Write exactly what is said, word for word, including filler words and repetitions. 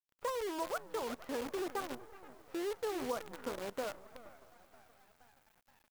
在某种程度上其实是吻合的。